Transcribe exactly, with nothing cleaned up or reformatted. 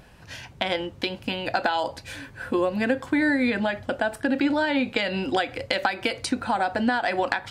and thinking about who I'm gonna query and like what that's gonna be like, and like if I get too caught up in that, I won't actually